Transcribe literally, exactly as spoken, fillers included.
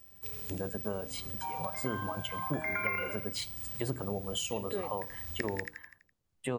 的这个情节哇，是完全不一样的这个情节，就是可能我们说的时候就就